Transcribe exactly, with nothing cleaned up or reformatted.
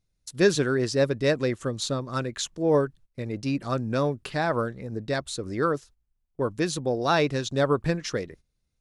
This visitor is evidently from some unexplored and indeed unknown cavern in the depths of the earth, where visible light has never penetrated.